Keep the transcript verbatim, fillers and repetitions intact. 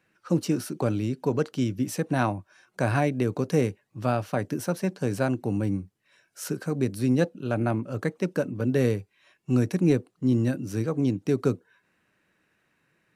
Không chịu sự quản lý của bất kỳ vị sếp nào, cả hai đều có thể và phải tự sắp xếp thời gian của mình. Sự khác biệt duy nhất là nằm ở cách tiếp cận vấn đề. Người thất nghiệp nhìn nhận dưới góc nhìn tiêu cực,